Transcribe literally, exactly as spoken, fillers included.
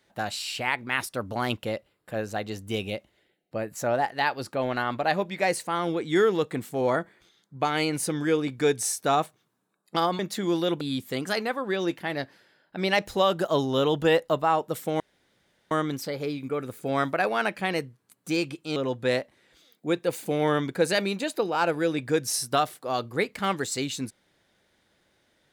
the Shagmaster blanket because I just dig it. But so that, that was going on. But I hope you guys found what you're looking for, buying some really good stuff. Um, into a little bit things. I never really kind of, I mean, I plug a little bit about the forum and say, hey, you can go to the forum. But I want to kind of dig in a little bit with the forum because, I mean, just a lot of really good stuff, uh, great conversations